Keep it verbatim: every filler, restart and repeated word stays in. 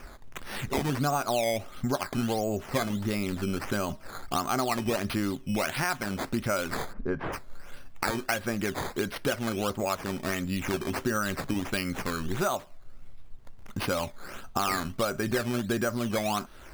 It is not all rock and roll fun and games in this film. Um, I don't want to get into what happens because it's, I, I think it's it's definitely worth watching, and you should experience these things for yourself. So, um, but they definitely they definitely go on